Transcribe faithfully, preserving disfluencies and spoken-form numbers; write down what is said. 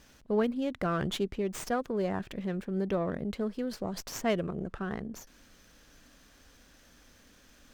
But when he had gone, she peered stealthily after him from the door until he was lost to sight among the pines.